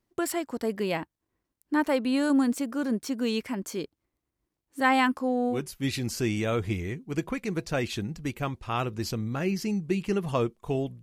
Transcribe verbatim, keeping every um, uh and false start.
जेबो सायख'थाय गैया, नाथाय बेयो मोनसे गोरोनथि गैयै खान्थि, जाय आंखौ Woods Vision C E O here with a quick invitation to become part of this amazing beacon of hope called